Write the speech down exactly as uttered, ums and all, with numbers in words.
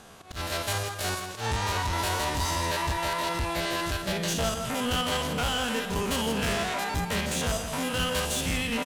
امشب خونم و بند برونه، امشب خونم و شیرین